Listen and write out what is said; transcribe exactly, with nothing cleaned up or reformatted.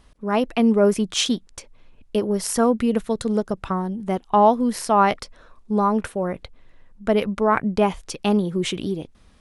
ripe and rosy-cheeked. It was so beautiful to look upon that all who saw it longed for it, but it brought death to any who should eat it.